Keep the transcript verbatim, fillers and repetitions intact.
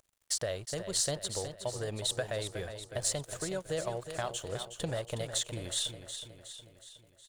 Day, they were sensible of their misbehaviour and sent three of their old counsellors to make an excuse.